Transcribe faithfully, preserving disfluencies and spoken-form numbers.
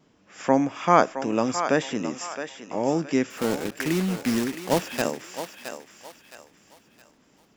From heart to lung specialists, all gave her a clean bill of health.